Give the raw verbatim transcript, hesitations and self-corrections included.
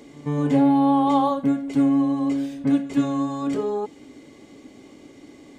do do do do do.